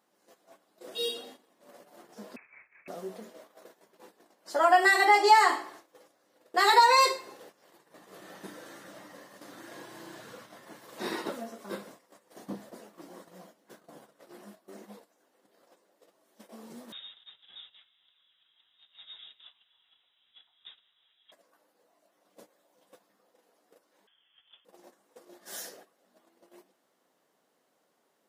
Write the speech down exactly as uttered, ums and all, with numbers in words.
Sarang dan nagada dia. Naga David.